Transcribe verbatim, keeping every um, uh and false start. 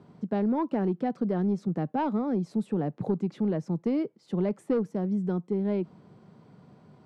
Principalement car les quatre derniers sont à part, hein, ils sont sur la protection de la santé, sur l'accès aux services d'intérêt